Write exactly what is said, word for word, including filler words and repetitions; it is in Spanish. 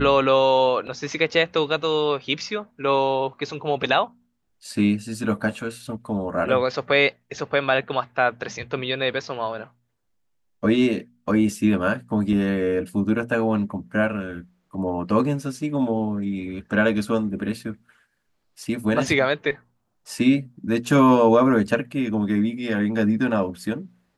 Lo, lo, no sé si cachai estos gatos egipcios, los que son como pelados. Sí, sí, sí, los cachos esos son como raros. Luego, esos, puede, esos pueden valer como hasta trescientos millones de pesos más o menos. Oye, oye, sí, demás, como que el futuro está como en comprar eh, como tokens así, como y esperar a que suban de precio. Sí, es buena esa. Básicamente. Sí, de hecho voy a aprovechar que como que vi que había un gatito en adopción.